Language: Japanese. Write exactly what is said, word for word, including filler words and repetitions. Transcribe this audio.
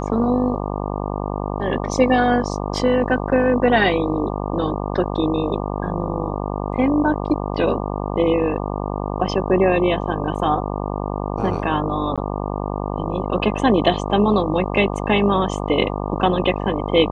その、私が中学ぐらいの時に、あの、千葉吉兆っていう和食料理屋さんがさ、なんかあの、何お客さんに出したものをもう一回使い回して、他のお客さんに提